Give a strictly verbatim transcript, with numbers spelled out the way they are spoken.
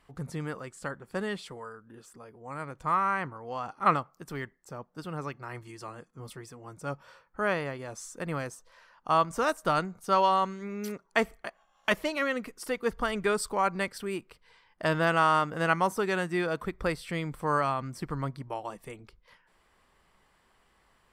consume it like start to finish or just like one at a time or what. I don't know. It's weird. So this one has like nine views on it, the most recent one. So hooray, I guess. Anyways, um, so that's done. So um, I I think I'm gonna stick with playing Ghost Squad next week, and then um, and then I'm also gonna do a quick play stream for um Super Monkey Ball, I think.